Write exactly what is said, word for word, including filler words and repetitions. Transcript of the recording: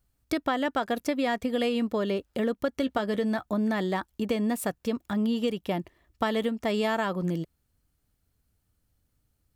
മറ്റ് പല പകർച്ചവ്യാധികളെയും പോലെ എളുപ്പത്തിൽ പകരുന്ന ഒന്നല്ല ഇതെന്ന സത്യം അംഗീകരിക്കാൻ പലരും തയ്യാറാകുന്നില്ല